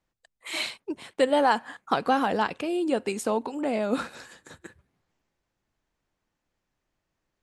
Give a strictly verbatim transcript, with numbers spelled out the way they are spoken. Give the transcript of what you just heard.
Tính ra là hỏi qua hỏi lại cái giờ tỷ số cũng đều.